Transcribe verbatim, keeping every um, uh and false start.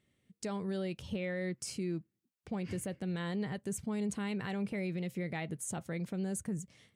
don't really care to point this at the men at this point in time. I don't care even if you're a guy that's suffering from this, because